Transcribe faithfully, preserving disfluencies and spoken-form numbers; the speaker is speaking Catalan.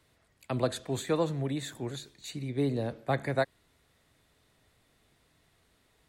Amb l'expulsió dels moriscos, Xirivella va quedar